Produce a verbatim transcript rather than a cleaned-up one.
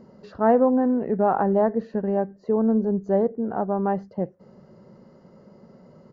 Beschreibungen über allergische Reaktionen sind selten, aber meist heftig.